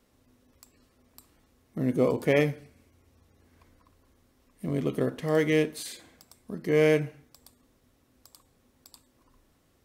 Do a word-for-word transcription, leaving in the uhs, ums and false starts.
We're going to go OK. And we look at our targets. We're good.